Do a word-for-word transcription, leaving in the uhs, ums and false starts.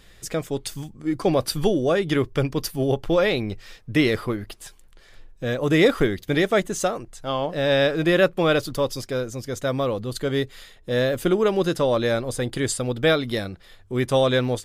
Kan få tv- komma tvåa i gruppen på två poäng. Det är sjukt. Eh, och det är sjukt, men det är faktiskt sant. Ja. Eh, det är rätt många resultat som ska, som ska stämma då. Då ska vi eh, förlora mot Italien och sen kryssa mot Belgien. Och Italien måste